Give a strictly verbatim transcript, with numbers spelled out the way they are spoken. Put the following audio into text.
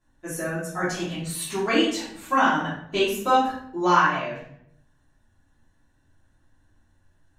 Episodes are taken straight from Facebook Live.